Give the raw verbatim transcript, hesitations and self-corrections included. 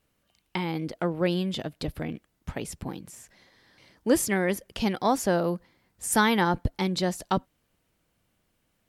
and a range of different price points. Listeners can also sign up and just up